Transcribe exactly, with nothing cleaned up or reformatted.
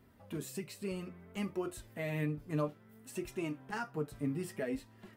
to sixteen inputs and, you know, sixteen outputs in this case,